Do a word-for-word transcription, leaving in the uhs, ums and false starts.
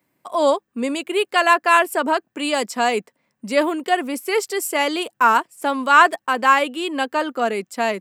ओ mimicry कलाकारसभक प्रिय छथि जे हुनकर विशिष्ट शैली आ संवाद अदायगी नकल करैत छथि।